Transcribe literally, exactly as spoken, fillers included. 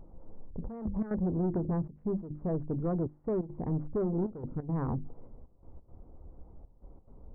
The Planned Parenthood League of Massachusetts says the drug is safe and still legal for now.